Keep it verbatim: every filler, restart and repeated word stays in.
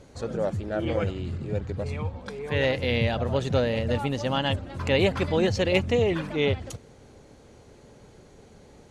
Nosotros afinarnos y, y ver qué pasa. Fede, eh, a propósito de, del fin de semana, ¿creías que podía ser este el, eh,